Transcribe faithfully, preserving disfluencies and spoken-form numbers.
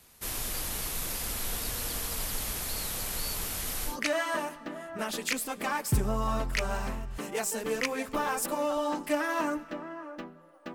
Наши чувства как стекла, я соберу их по осколкам.